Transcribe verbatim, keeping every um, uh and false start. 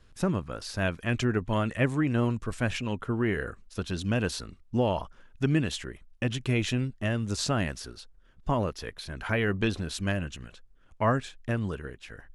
Some of us have entered upon every known professional career, such as medicine, law, the ministry, education and the sciences, politics and higher business management, art and literature.